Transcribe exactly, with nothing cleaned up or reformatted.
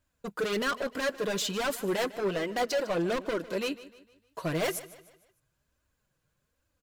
युक्रेना उपरांत रशिया फुडें पोलंडाचेर हल्लो करतली, खरेंच?